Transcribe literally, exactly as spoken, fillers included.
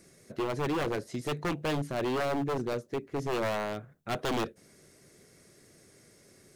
sería, o sea, sí se compensaría el desgaste que se va a tener.